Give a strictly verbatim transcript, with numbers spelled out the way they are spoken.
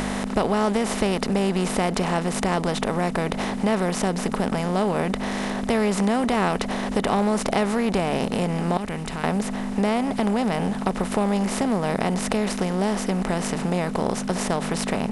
But while this fate may be said to have established a record never subsequently lowered, there is no doubt that almost every day in modern times, men and women are performing similar and scarcely less impressive miracles of self-restraint.